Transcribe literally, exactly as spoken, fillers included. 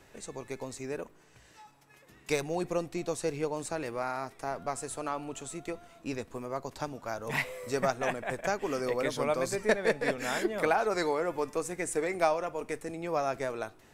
Eso porque considero que muy prontito Sergio González va a, estar, va a ser sonado en muchos sitios y después me va a costar muy caro llevarlo a un espectáculo. Digo, es bueno, que solamente pues entonces... tiene veintiún años. Claro, digo, bueno, pues entonces que se venga ahora porque este niño va a dar que hablar.